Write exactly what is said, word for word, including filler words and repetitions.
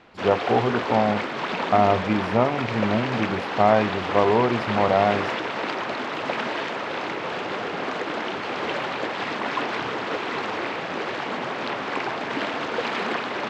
De acordo com a visão de mundo dos pais, os valores morais